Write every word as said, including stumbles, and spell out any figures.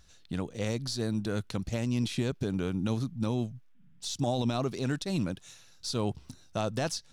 you know, eggs and uh, companionship and uh, no no small amount of entertainment. So uh, that's